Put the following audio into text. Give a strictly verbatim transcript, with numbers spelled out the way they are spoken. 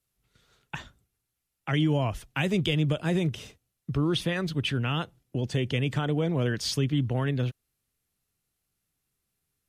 Are you off? I think anybody, I think Brewers fans, which you're not, will take any kind of win, whether it's sleepy, boring, doesn't